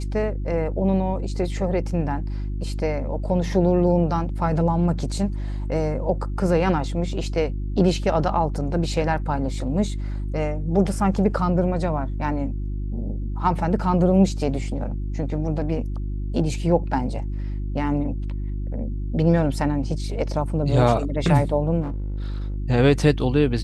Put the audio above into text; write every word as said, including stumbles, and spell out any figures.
işte e, onun o işte şöhretinden, işte o konuşulurluğundan faydalanmak için e, o kıza yanaşmış, işte ilişki adı altında bir şeyler paylaşılmış. E, burada sanki bir kandırmaca var. Yani hanımefendi kandırılmış diye düşünüyorum. Çünkü burada bir ilişki yok bence. Yani e, bilmiyorum, sen hani hiç etrafında böyle Ya şeylere şahit oldun mu? evet evet oluyor.